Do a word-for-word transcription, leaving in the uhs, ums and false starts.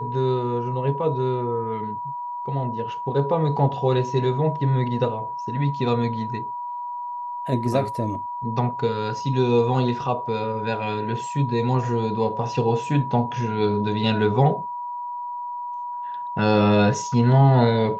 de, je n'aurai pas de, comment dire, je pourrai pas me contrôler, c'est le vent qui me guidera, c'est lui qui va me guider. Euh, Exactement. donc, euh, si le vent il frappe euh, vers euh, le sud et moi je dois partir au sud, donc je deviens le vent. Euh, sinon, euh,